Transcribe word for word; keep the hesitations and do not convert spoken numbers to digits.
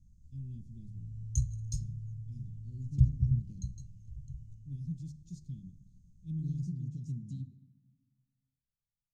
I don't know if you guys will like it, but I love it. Are you thinking Armageddon? No, just just Comet. Emmy Watson, I think you're thinking deep.